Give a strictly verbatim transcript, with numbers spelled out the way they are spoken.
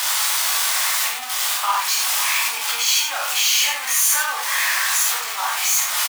Бачить, яке щиро, щирим сил, сподіваюся.